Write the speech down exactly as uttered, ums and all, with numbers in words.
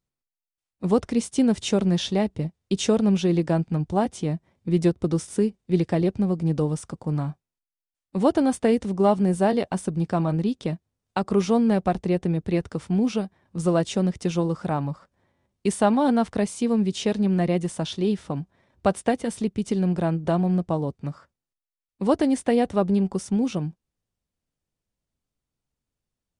Вот Кристина в черной шляпе и черном же элегантном платье ведет под усы великолепного гнедого скакуна. Вот она стоит в главной зале особняка Манрике, окруженная портретами предков мужа в золоченых тяжелых рамах, и сама она в красивом вечернем наряде со шлейфом, под стать ослепительным гранд-дамам на полотнах. Вот они стоят в обнимку с мужем,